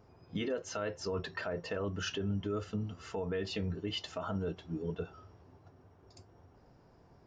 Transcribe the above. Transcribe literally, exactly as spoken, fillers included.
Jederzeit sollte Keitel bestimmen dürfen, vor welchem Gericht verhandelt würde.